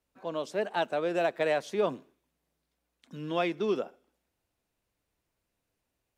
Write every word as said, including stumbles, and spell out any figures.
conocer a través de la creación. No hay duda.